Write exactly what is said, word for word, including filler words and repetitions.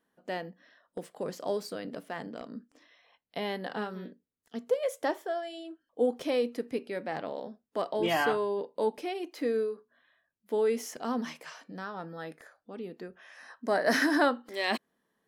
then of course also in the fandom. And um mm-hmm. I think it's definitely okay to pick your battle, but also yeah. okay to voice. Oh my god, now I'm like, what do you do? But yeah,